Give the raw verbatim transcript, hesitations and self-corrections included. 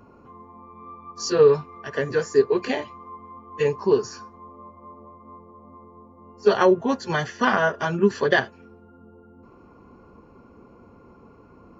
So I can just say okay, then close. So I will go to my file and look for that.